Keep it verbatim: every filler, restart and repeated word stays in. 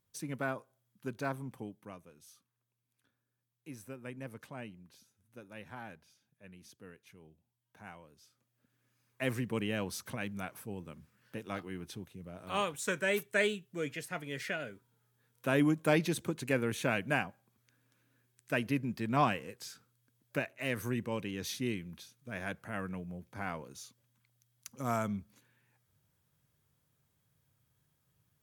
thing about the Davenport brothers is that they never claimed that they had any spiritual powers. Everybody else claimed that for them, a bit like we were talking about earlier. Oh, so they, they were just having a show. They would they just put together a show. Now, they didn't deny it, but everybody assumed they had paranormal powers. Um,